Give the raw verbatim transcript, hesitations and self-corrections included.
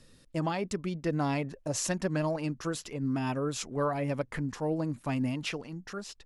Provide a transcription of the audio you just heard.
Am I to be denied a sentimental interest in matters where I have a controlling financial interest?